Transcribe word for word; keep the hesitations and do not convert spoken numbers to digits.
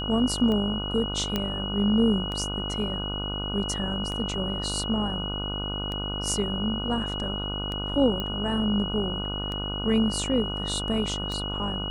Once more good cheer removes the tear, returns the joyous smile. Soon laughter, poured around the board, rings through the spacious pile.